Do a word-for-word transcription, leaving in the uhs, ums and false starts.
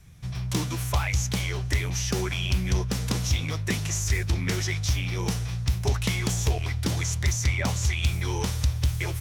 Tudo faz que eu dê um chorinho, tudinho tem que ser do meu jeitinho, porque eu sou muito especialzinho. Eu